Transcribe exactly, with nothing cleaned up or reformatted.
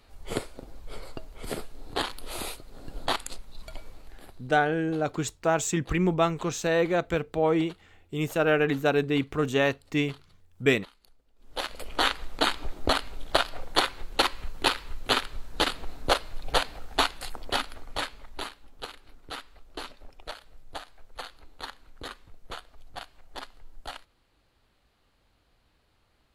Dall'acquistarsi il primo banco Sega per poi iniziare a realizzare dei progetti. Bene.